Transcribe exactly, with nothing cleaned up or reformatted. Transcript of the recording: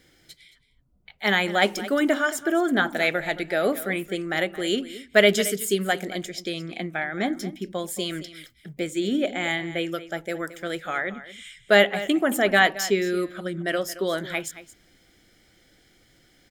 And I liked going to hospitals, not that I ever had to go for anything medically, but it just, it seemed like an interesting environment and people seemed busy and they looked like they worked really hard. But I think once I got to probably middle school and high school,